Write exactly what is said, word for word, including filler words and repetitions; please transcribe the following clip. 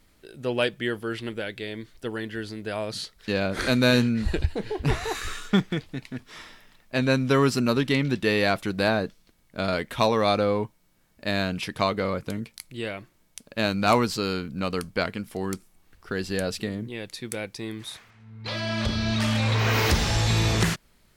the light beer version of that game, the Rangers in Dallas. Yeah, and then and then there was another game the day after that, uh, Colorado and Chicago, I think. Yeah. And that was a, another back and forth crazy ass game. Yeah, two bad teams.